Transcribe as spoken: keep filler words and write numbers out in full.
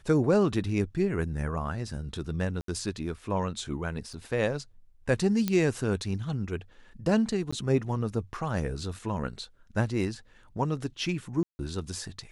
So well did he appear in their eyes, and to the men of the city of Florence who ran its affairs, that in the year thirteen hundred Dante was made one of the priors of Florence, that is, one of the chief rulers of the city.